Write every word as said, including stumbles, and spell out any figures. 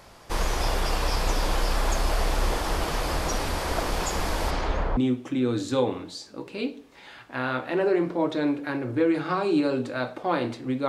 Nucleosomes. Okay. Uh, another important and very high yield uh, point regarding